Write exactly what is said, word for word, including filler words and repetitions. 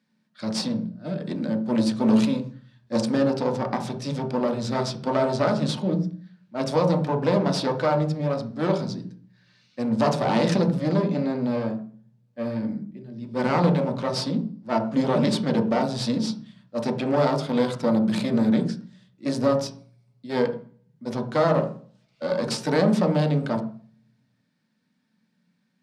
gaat zien. In uh, politicologie heeft men het over affectieve polarisatie. Polarisatie is goed, maar het wordt een probleem als je elkaar niet meer als burger ziet. En wat we eigenlijk willen in een, uh, uh, in een liberale democratie, waar pluralisme de basis is, dat heb je mooi uitgelegd aan het begin, Riks, is dat je met elkaar uh, extreem van mening kan